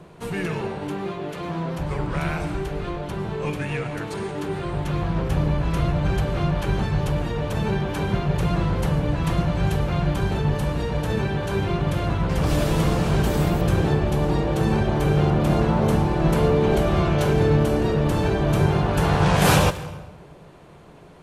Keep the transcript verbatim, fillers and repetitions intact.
Feel the wrath of the Undertaker.